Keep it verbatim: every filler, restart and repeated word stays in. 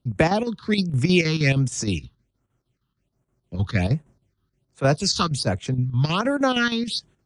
Battle Creek V A M C. Okay. So that's a subsection. Modernize